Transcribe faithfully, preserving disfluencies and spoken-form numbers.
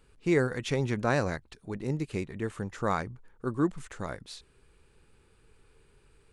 Here, a change of dialect would indicate a different tribe or group of tribes.